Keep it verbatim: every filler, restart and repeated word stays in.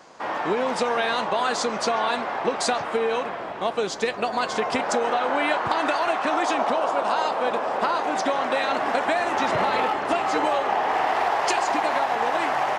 Wheels around, buys some time, looks upfield, offers step, not much to kick to, although we are Punter on a collision course with Harford. Harford's gone down, advantage is paid, Fletcher will just kick a goal, will he?